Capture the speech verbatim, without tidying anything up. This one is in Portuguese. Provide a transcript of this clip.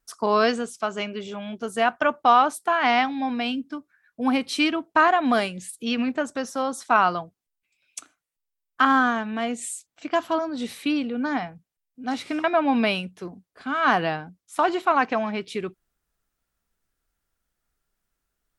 coisas, fazendo juntas, e a proposta é um momento, um retiro para mães, e muitas pessoas falam, ah, mas ficar falando de filho, né? Acho que não é meu momento. Cara, só de falar que é um retiro